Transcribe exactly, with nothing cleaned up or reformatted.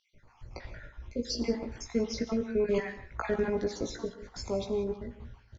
Эти экстенсионные кармодосовских осложнений